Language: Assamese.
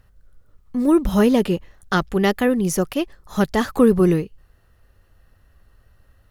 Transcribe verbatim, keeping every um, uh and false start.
মোৰ ভয় লাগে আপোনাক আৰু নিজকে হতাশ কৰিবলৈ।